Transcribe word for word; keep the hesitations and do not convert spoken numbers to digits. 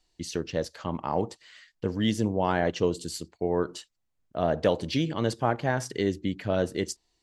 research has come out. The reason why I chose to support uh, Delta G on this podcast is because it's